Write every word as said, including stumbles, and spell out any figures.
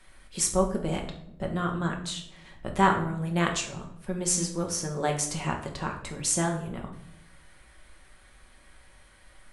He spoke a bit, but not much, but that were only natural, for Missus Wilson likes to have the talk to hersel, you know.